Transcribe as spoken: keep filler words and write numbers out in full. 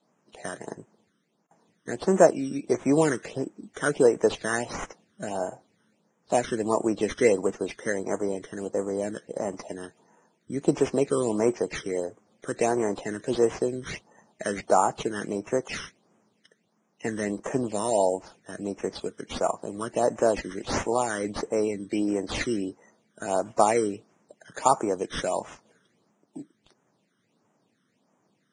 pattern. Now it turns out you, if you want to calculate this fast, uh, faster than what we just did, which was pairing every antenna with every other antenna, you could just make a little matrix here. Put down your antenna positions as dots in that matrix, and then convolve that matrix with itself. And what that does is it slides A and B and C uh, by a copy of itself